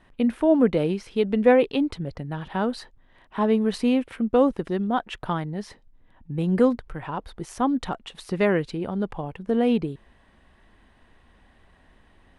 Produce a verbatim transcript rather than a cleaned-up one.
In former days he had been very intimate in that house, having received from both of them much kindness, mingled perhaps with some touch of severity on the part of the lady.